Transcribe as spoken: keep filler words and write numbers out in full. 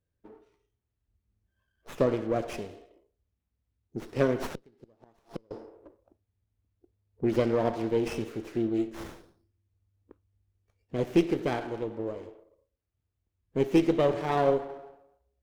started retching. His parents took him to the hospital. He was under observation for three weeks. And I think of that little boy. And I think about how